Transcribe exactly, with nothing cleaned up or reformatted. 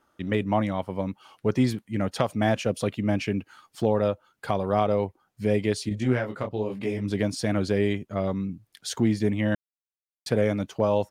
made money off of them. With these, you know, tough matchups, like you mentioned, Florida, Colorado, Vegas, you do have a couple of games against San Jose um, squeezed in here today on the twelfth.